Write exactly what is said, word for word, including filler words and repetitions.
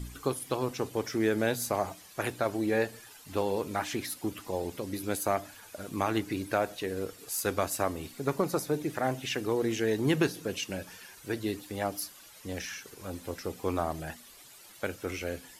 všetko z toho, čo počujeme, sa pretavuje do našich skutkov. To by sme sa mali pýtať seba samých. Dokonca svätý František hovorí, že je nebezpečné vedieť viac, než len to, čo konáme. Pretože